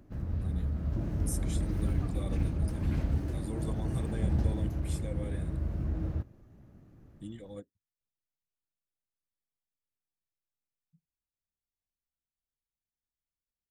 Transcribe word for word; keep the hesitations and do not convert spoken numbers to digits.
Hani sıkıştığında yükle aradığımız hani yani zor zamanlarda yanında olan kişiler var yani. İyi o